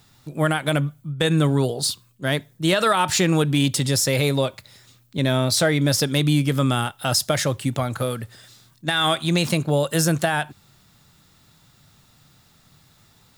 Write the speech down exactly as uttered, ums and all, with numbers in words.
we're not going to bend the rules, right? The other option would be to just say, hey, look, you know, sorry you missed it. Maybe you give them a, a special coupon code. Now, you may think, well, isn't that